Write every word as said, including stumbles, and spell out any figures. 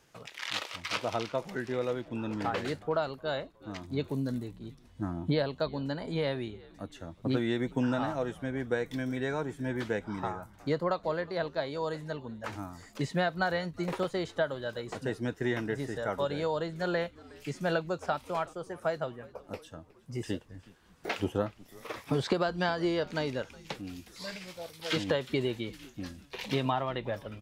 अच्छा, हल्का क्वालिटी वाला भी कुंदन मिल जाएगा। ये थोड़ा हल्का है। हाँ। ये कुंदन देखिए। हाँ। ये हल्का कुंदन है, ये हैवी है। अच्छा, मतलब ये, ये भी कुंदन हाँ। है और इसमें भी बैक में मिलेगा और इसमें भी बैक मिलेगा। हाँ। ये थोड़ा क्वालिटी हल्का है, ये ओरिजिनल कुंदन है। हाँ। इसमें अपना रेंज तीन सौ से स्टार्ट हो जाता है। अच्छा, इसमें थ्री हंड्रेड से स्टार्ट और ये ओरिजिनल है, इसमें लगभग सात सौ आठ सौ से फाइव थाउजेंड। अच्छा जी, ठीक है। दूसरा, उसके बाद में आज ये अपना इधर इस टाइप की देखिए, ये मारवाड़ी पैटर्न।